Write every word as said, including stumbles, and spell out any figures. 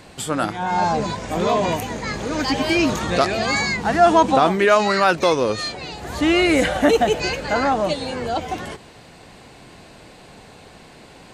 Persona. Hasta luego. Hasta luego, chiquitín. Adiós, guapo. Te han mirado muy mal todos. Sí. Hasta luego. Qué lindo.